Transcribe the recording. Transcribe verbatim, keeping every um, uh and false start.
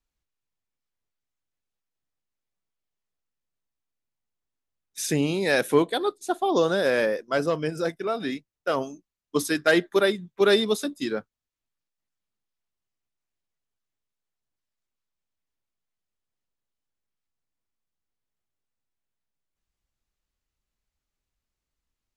Sim, é, foi o que a notícia falou, né? É mais ou menos aquilo ali. Então, você daí por aí, por aí você tira.